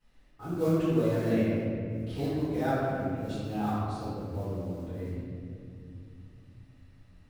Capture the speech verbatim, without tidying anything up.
I'm going to wear a can't look out at you just now, so the bottom will be.